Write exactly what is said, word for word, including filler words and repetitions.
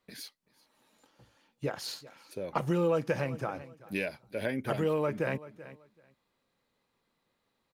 Yes. So I really like the hang time. Yeah, the hang time. I really like the hang time.